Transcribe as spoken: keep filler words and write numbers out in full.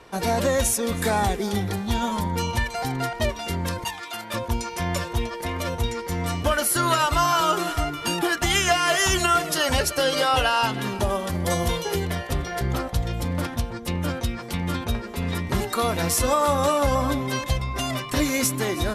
Nada de su cariño, por su amor, día y noche me estoy llorando. Mi corazón triste yo.